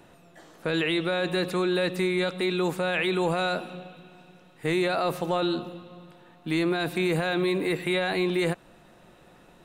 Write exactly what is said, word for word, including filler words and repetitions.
فالعبادة التي يقل فاعلها هي أفضل لما فيها من إحياء لها